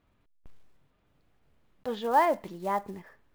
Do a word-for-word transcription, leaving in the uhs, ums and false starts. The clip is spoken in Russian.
Пожелаю приятных.